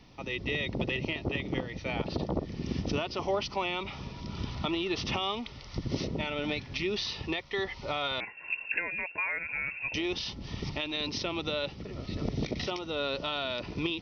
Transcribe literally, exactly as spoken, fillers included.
how they dig, but they can't dig very fast. So that's a horse clam. I'm going to eat his tongue, and I'm going to make juice, nectar, uh, juice, and then some of the some of the uh, meat